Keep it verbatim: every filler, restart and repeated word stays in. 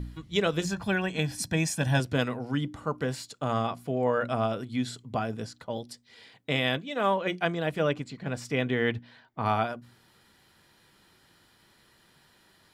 You know, this is clearly a space that has been repurposed uh, for uh, use by this cult. And, you know, I, I mean, I feel like it's your kind of standard uh,